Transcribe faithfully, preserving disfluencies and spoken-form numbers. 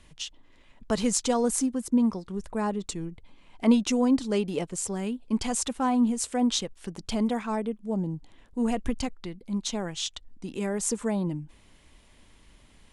But his jealousy was mingled with gratitude, and he joined Lady Eversleigh in testifying his friendship for the tender-hearted woman who had protected and cherished the heiress of Raynham.